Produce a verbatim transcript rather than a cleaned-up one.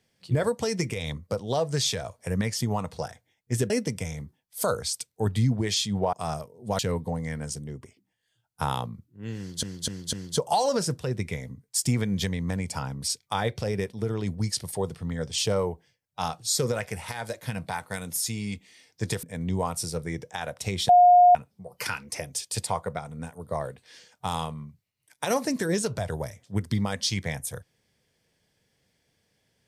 Never played the game, but love the show, and it makes me want to play. Is it played the game first, or do you wish you wa- uh, watch the show going in as a newbie? Um, mm, so, mm, so, mm, so, so all of us have played the game, Steven and Jimmy, many times. I played it literally weeks before the premiere of the show, uh, so that I could have that kind of background and see the different and nuances of the adaptation, more content to talk about in that regard. Um, I don't think there is a better way, would be my cheap answer.